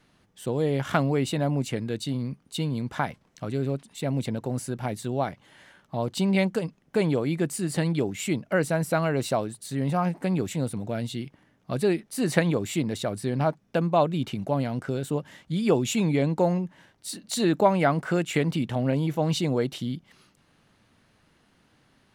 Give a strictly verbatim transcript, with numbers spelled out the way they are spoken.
所谓捍卫现在目前的经营经营派，哦，就是说现在目前的公司派之外，哦，今天更更有一个自称友讯二三三二的小职员，它跟友讯有什么关系？哦，这自称友讯的小职员，他登报力挺光洋科，说以友讯员工致光洋科全体同仁一封信为题，